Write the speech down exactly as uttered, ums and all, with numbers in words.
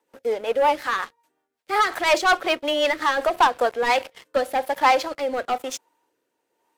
อื่นได้ด้วยค่ะถ้าหากใครชอบคลิปนี้นะคะก็ฝากกดไลค์กด ซับสไครบ์ ช่อง ไอ โหมด Official